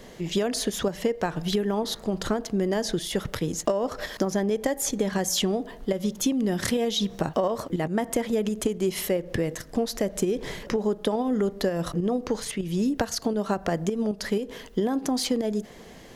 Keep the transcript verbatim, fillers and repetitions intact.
Le viol se soit fait par violence, contrainte, menace ou surprise. Or, dans un état de sidération, la victime ne réagit pas. Or, la matérialité des faits peut être constatée. Pour autant, l'auteur non poursuivi parce qu'on n'aura pas démontré l'intentionnalité.